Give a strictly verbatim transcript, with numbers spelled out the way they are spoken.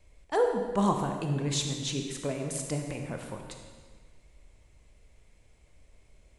"Oh, bother Englishmen!" she exclaimed, stamping her foot.